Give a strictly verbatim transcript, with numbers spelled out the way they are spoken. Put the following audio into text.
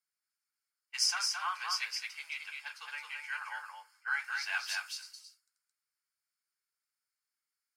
His son Thomas had continued the Pennsylvania Journal during his absence.